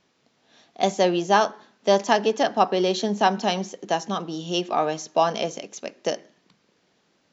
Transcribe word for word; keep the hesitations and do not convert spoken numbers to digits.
as a result the targeted population sometimes does not behave or respond as expected